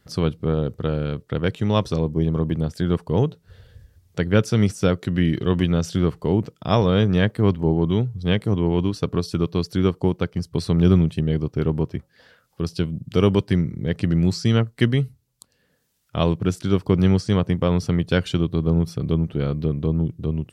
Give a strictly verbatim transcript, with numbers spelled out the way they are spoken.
pracovať pre, pre, pre Vacuum Labs alebo idem robiť na Street of Code, tak viac sa mi chce akoby robiť na Street of Code, ale nejakého dôvodu, z nejakého dôvodu sa proste do toho Street of Code takým spôsobom nedonútim, jak do tej roboty. Proste do roboty akýby musím, ako keby, ale pre Street of Code nemusím a tým pádom sa mi ťažšie do toho donúca, donútuje, don, don, don,